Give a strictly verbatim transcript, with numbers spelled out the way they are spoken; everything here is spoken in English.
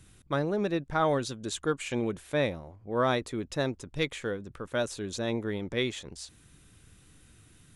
My limited powers of description would fail were I to attempt a picture of the professor's angry impatience.